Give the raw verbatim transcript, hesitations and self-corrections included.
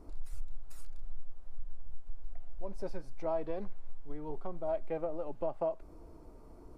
Once this is dried in, we will come back, give it a little buff up,